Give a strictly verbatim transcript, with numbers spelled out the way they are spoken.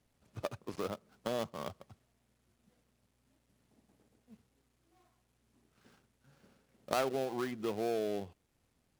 uh-huh. I won't read the whole